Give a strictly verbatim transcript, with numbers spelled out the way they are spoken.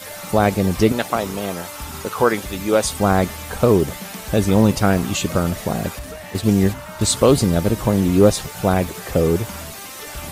flag in a dignified manner, according to the U S flag code. That's the only time you should burn a flag, is when you're disposing of it according to U S flag code.